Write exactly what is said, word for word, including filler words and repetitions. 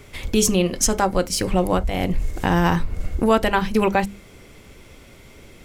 Disneyn satavuotisjuhlavuoteen ää, vuotena julkaistiin